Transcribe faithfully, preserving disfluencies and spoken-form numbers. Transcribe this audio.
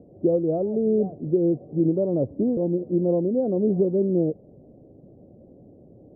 και όλοι οι άλλοι στην ημέρα αυτή. Η ημερομηνία νομίζω δεν είναι